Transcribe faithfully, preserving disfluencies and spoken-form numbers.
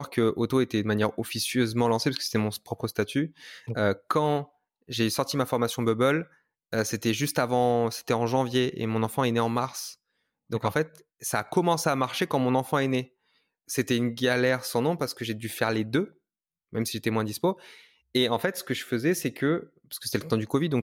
que Auto était de manière officieusement lancée parce que c'était mon propre statut. Euh, quand j'ai sorti ma formation Bubble, euh, c'était juste avant, c'était en janvier et mon enfant est né en mars. Donc, en fait, ça a commencé à marcher quand mon enfant est né. C'était une galère sans nom parce que j'ai dû faire les deux, même si j'étais moins dispo. Et en fait, ce que je faisais, c'est que, parce que c'était le temps du Covid, donc